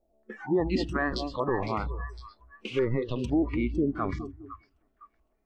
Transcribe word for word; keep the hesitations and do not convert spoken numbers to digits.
vê en Express có đồ họa về hệ thống vũ khí trên tàu.